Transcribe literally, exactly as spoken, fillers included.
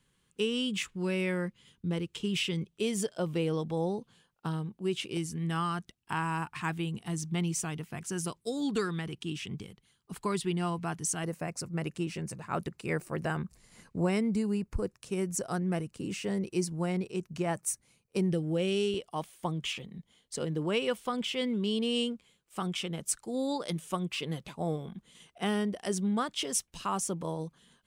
age where medication is available, um, which is not uh, having as many side effects as the older medication did. Of course, we know about the side effects of medications and how to care for them. When do we put kids on medication is when it gets in the way of function. So in the way of function, meaning function at school and function at home. And as much as possible,